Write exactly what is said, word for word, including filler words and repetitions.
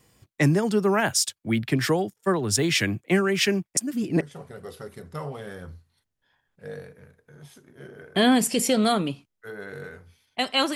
And they'll do the rest. Weed control, fertilization, aeration. Chama aquele negócio que vai quentão é, é, é, Ah, esqueci o nome. é, É, é os